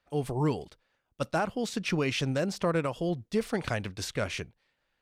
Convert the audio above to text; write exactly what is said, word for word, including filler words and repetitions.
overruled. But that whole situation then started a whole different kind of discussion.